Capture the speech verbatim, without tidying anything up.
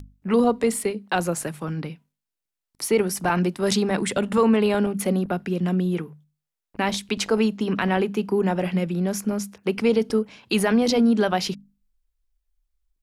Dluhopisy a zase fondy. V Sirus vám vytvoříme už od dvou milionů cenný papír na míru. Náš špičkový tým analytiků navrhne výnosnost, likviditu i zaměření dle vašich